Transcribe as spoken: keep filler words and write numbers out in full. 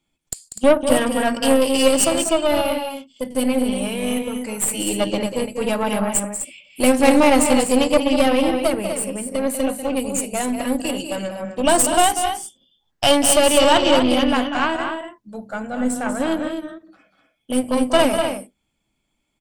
Yo quiero, pero y, y eso de que de, de tener miedo, que si la tienes que pullar varias veces. La enfermera se la tiene que pullar veinte veces, veinte veces lo pullan y se quedan tranquilitas. ¿No? Tú las ves en seriedad y le miran la cara, buscándole esa vena. La encontré.